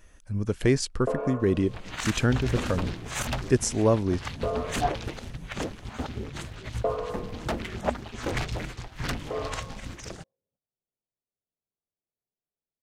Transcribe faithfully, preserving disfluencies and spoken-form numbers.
and with a face perfectly radiant, he turned to the colonel. "It's lovely."